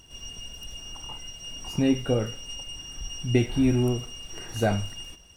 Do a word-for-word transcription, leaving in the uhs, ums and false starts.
snake curd, Bekiru Zam.